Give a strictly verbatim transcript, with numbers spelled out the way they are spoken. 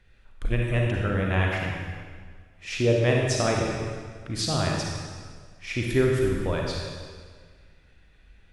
put an end to her inaction. She had been incited. Besides, she feared for the place.